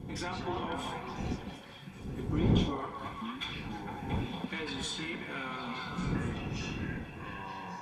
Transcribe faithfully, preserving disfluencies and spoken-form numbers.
Example of the bridge work, as you see, uh,